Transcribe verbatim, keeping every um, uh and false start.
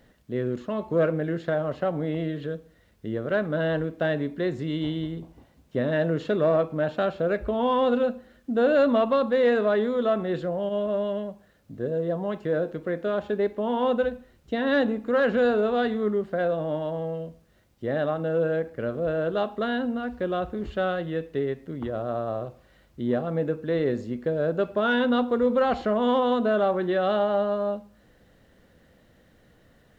Les chancours mais le chat chamouige, il y a vraiment le temps du plaisir. Tiens le cheloc ma cherche à répondre, de ma babée voyou la maison. De y a mon cœur tout prêt à se dépendre, tiens du courage de voyou le fédon. Tiens la ne crève la plaine, que la toucha y était tout ya. Il y a mais de plaisir que de peine pour le brachon de la volia.